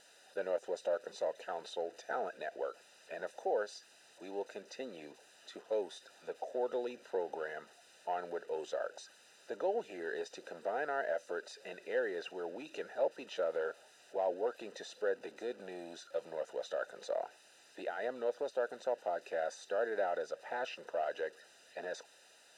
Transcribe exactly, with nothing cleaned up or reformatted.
the Northwest Arkansas Council Talent Network. And of course, we will continue to host the quarterly program Onward Ozarks. The goal here is to combine our efforts in areas where we can help each other while working to spread the good news of Northwest Arkansas. The I Am Northwest Arkansas podcast started out as a passion project and has